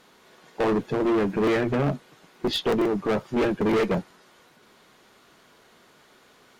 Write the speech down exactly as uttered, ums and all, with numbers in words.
Oratoria griega, historiografía griega.